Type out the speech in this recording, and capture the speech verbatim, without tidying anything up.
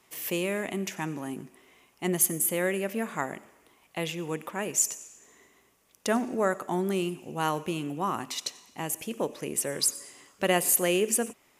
fear and trembling, and the sincerity of your heart, as you would Christ. Don't work only while being watched as people pleasers, but as slaves of